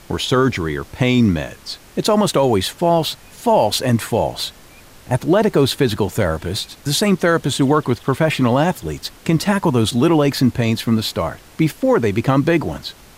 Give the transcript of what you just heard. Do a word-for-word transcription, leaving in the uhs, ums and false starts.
or surgery or pain meds. It's almost always false, false, and false. Athletico's physical therapists, the same therapists who work with professional athletes, can tackle those little aches and pains from the start, before they become big ones.